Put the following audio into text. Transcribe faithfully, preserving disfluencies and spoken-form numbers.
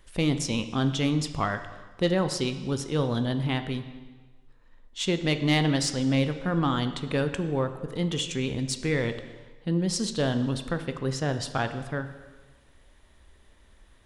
fancy on Jane's part that Elsie was ill and unhappy. She had magnanimously made up her mind to go to work with industry and spirit, and Missus Dunn was perfectly satisfied with her.